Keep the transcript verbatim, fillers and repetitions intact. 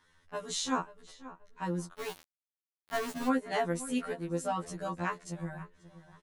I was shocked. I was grieved. I was more than ever secretly resolved to go back to her.